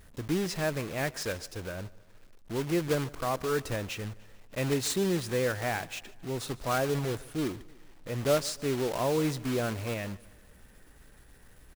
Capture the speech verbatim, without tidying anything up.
The bees having access to them will give them proper attention, and as soon as they are hatched, will supply them with food, and thus they will always be on hand